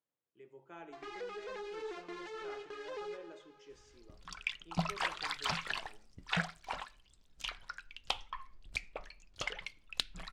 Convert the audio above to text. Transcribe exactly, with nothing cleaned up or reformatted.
Le vocali dipendenti sono mostrate nella tabella successiva, in coda convenzionale.